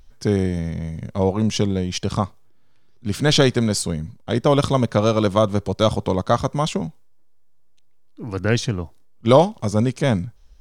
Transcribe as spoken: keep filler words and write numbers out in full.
את ההורים של אשתך, לפני שהייתם נשואים, היית הולך למקרר לבד ופותח אותו לקחת משהו? ודאי שלא. לא? אז אני כן.